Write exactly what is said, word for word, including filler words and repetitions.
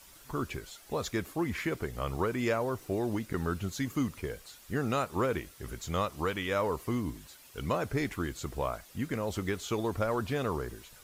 Purchase, plus get free shipping on Ready Hour four-week emergency food kits. You're not ready if it's not Ready Hour Foods. At My Patriot Supply, you can also get solar power generators,